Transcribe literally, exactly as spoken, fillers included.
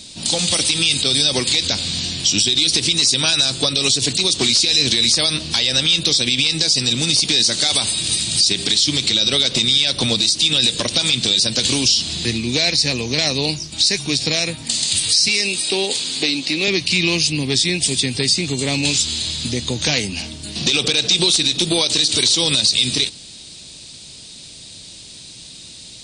Compartimiento de una volqueta sucedió este fin de semana cuando los efectivos policiales realizaban allanamientos a viviendas en el municipio de Sacaba. Se presume que la droga tenía como destino el departamento de Santa Cruz. Del lugar se ha logrado secuestrar ciento veintinueve kilos novecientos ochenta y cinco gramos de cocaína. Del operativo se detuvo a tres personas, entre